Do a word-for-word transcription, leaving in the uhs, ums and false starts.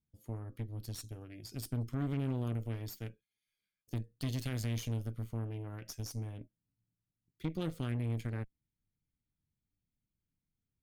for people with disabilities. It's been proven in a lot of ways that the digitization of the performing arts has meant people are finding interaction